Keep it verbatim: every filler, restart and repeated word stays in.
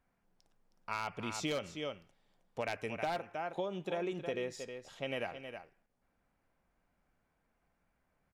a prisión por atentar, por atentar contra el interés, interés general. general.